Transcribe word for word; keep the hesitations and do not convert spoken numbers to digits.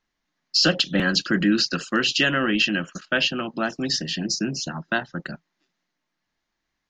Such bands produced the first generation of professional black musicians in South Africa.